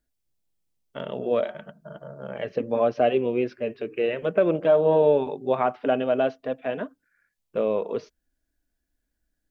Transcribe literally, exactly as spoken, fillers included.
हाँ, वो अ, ऐसे बहुत सारी मूवीज कर चुके हैं, मतलब उनका वो वो हाथ फैलाने वाला स्टेप है ना, तो उस